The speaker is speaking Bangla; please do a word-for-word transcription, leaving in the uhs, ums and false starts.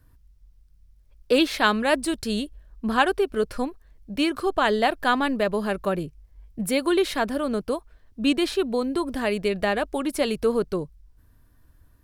এই সাম্রাজ্যটিই ভারতে প্রথম দীর্ঘ পাল্লার কামান ব্যবহার করে, যেগুলি সাধারণত বিদেশী বন্দুকধারীদের দ্বারা পরিচালিত হত।